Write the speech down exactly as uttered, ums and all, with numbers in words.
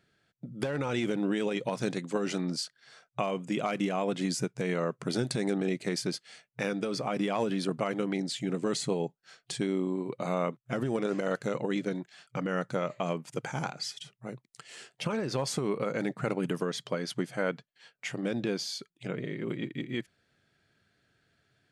they're not even really authentic versions of the ideologies that they are presenting in many cases. And those ideologies are by no means universal to uh, everyone in America or even America of the past, right? China is also uh, an incredibly diverse place. We've had tremendous, you know, if